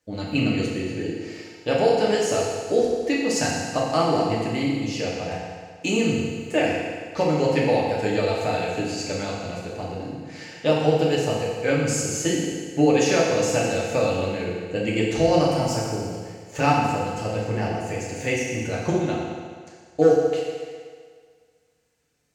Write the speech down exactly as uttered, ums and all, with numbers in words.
och när inom just B två B. Rapporten visar att åttio procent av alla B två B-köpare inte kommer gå tillbaka för att göra färre fysiska möten efter pandemin. Rapporten visar att det är ömsesidigt. Både köpare och säljare föredrar nu den digitala transaktionen framför den traditionella face-to-face interaktionen. Och